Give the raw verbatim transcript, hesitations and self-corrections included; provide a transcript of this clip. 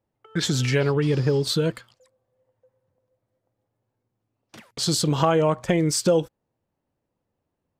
This is Jennery at Hillsec. This is some high-octane stealth.